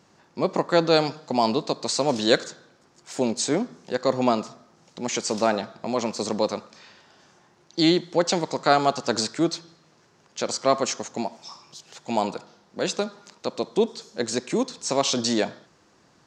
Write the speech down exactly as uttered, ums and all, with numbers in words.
Ми прокидаємо команду, тобто сам об'єкт, функцію, як аргумент, тому що це дані, ми можемо це зробити. І потім викликаємо метод execute через крапочку в, ком... в команди. Бачите? Тобто тут execute – це ваша дія.